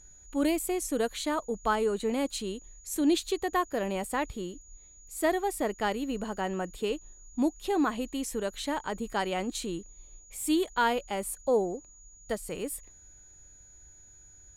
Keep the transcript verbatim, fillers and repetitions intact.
पुरेसे सुरक्षा उपाय योजण्याची सुनिश्चितता करण्यासाठी, सर्व सरकारी विभागांमध्ये मुख्य माहिती सुरक्षा अधिकाऱ्यांची सीआयएसओ तसेच